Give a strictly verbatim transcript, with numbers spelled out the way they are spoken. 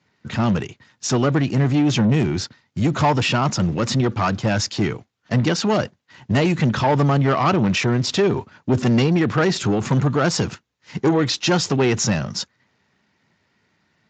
comedy, celebrity interviews, or news, you call the shots on what's in your podcast queue. And guess what? Now you can call them on your auto insurance too with the Name Your Price tool from Progressive. It works just the way it sounds.